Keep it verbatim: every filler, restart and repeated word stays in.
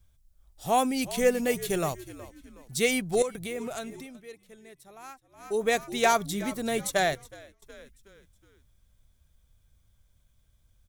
हम ई खेल नहि खेलब। जे ई बोर्ड गेम अंतिम बेर खेलने छलाह ओ व्यक्ति आब जीवित नहि छथि।